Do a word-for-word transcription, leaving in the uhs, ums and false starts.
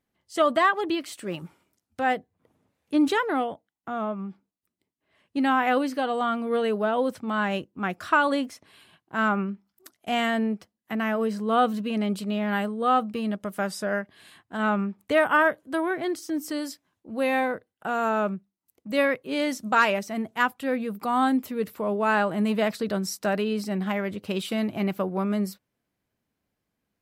So that would be extreme. But in general, um, you know, I always got along really well with my my colleagues, um, and and I always loved being an engineer, and I loved being a professor. Um, there are there were instances where um, there is bias, and after you've gone through it for a while, and they've actually done studies in higher education, and if a woman's